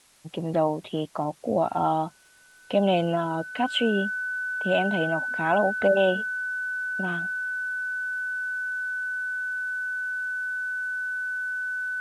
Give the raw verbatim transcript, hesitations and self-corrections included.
Kiếm đầu thì có của, ờ, kem nền, ờ, Catrice thì em thấy nó khá là ô kê. Vâng.